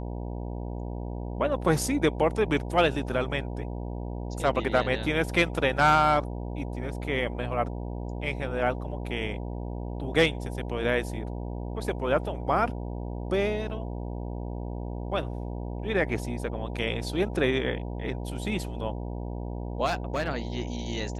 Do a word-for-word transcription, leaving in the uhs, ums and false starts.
Bueno, pues sí, deportes virtuales literalmente. O sea, Sí, porque diría también yo. tienes que entrenar y tienes que mejorar en general como que tu game, si se podría decir. Pues se podría tomar, pero bueno, yo diría que sí, o sea, como que estoy entre eh, en su sí y su no. Bua- Bueno, y, y este